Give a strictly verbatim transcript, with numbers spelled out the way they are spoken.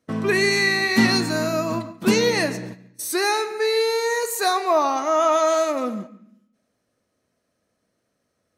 Please, oh, please, send me someone.